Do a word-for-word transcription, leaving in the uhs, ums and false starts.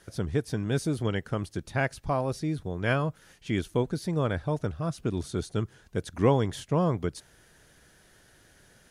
Some hits and misses when it comes to tax policies. Well, now she is focusing on a health and hospital system that's growing strong, but